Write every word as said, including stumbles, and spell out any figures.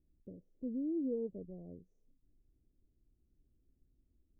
The three rover boys.